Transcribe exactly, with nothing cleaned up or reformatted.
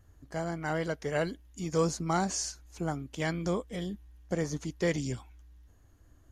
en cada nave lateral y dos más flanqueando el presbiterio.